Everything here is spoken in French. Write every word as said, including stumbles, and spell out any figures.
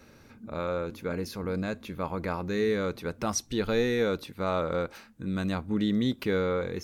Euh, tu vas aller sur le net, tu vas regarder, euh, tu vas t'inspirer, euh, tu vas euh, de manière boulimique euh,